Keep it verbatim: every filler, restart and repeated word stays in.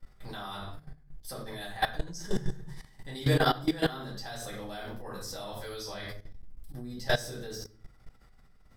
not something that happens. And even on, even on the test, like the lab report itself, it was like, we tested this